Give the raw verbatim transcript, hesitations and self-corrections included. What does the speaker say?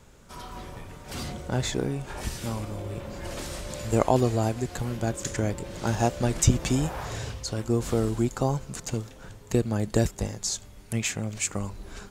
Actually, no, no, wait. They're all alive. They're coming back for Dragon. I have my T P, so I go for a recall to get my Death Dance. Make sure I'm strong.